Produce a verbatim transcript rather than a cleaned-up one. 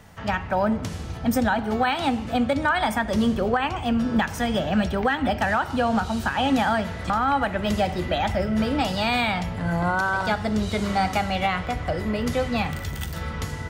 Gạch rồi. Em xin lỗi chủ quán, em em tính nói là sao tự nhiên chủ quán em đặt xôi ghẹ mà chủ quán để cà rốt vô mà không phải á nhà ơi. Đó, và rồi bây giờ chị bẻ thử miếng này nha. À. Cho tin trên camera, cắt thử miếng trước nha.